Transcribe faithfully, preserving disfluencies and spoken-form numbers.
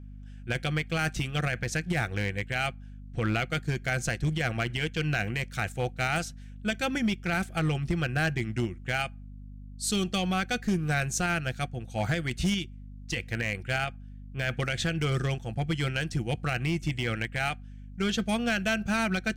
และก็ไม่กล้าทิ้งอะไรไปสักอย่างเลยนะครับผลลัพธ์ก็คือการใส่ทุกอย่างมาเยอะจนหนังเนี่ยขาดโฟกัสและก็ไม่มีกราฟอารมณ์ที่มันน่าดึงดูดครับส่วนต่อมาก็คืองานสร้างนะครับผมขอให้ไว้ที่เจ็ดคะแนนครับงานโปรดักชันโดยรวมของภาพยนตร์นั้นถือว่าปราณีตทีเดียวนะครับโดยเฉพาะงานด้านภาพและก็